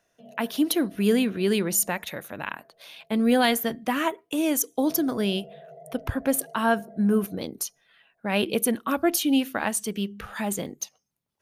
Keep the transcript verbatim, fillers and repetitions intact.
I came to really, really respect her for that and realize that that is ultimately the purpose of movement, right? It's an opportunity for us to be present.